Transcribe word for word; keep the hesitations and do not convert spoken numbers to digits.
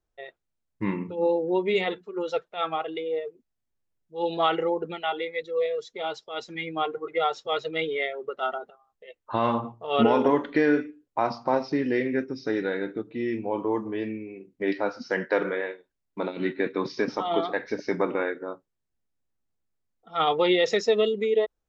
है, हम्म। तो वो भी हेल्पफुल हो सकता है हमारे लिए। वो माल रोड मनाली में जो है उसके आसपास में ही, माल रोड के आसपास में ही है, वो बता रहा था वहाँ पे। हाँ, और मॉल रोड के आसपास ही लेंगे तो सही रहेगा, क्योंकि मॉल रोड मेन मेरे ख्याल से सेंटर में है मनाली के, तो उससे सब कुछ हाँ एक्सेसिबल रहेगा। हाँ, वही एसेसेबल भी रहे,